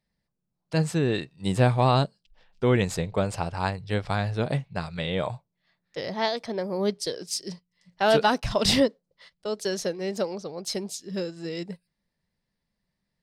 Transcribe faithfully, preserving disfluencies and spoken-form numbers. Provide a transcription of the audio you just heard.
但是你再花多一点时间观察他，你就会发现说，哎，哪没有？对，他可能很会折纸，他会把考卷都折成那种什么千纸鹤之类的。